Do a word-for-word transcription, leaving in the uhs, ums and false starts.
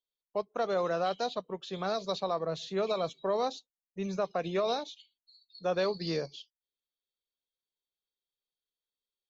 Pot preveure dates aproximades de celebració de les proves dins de períodes de deu dies.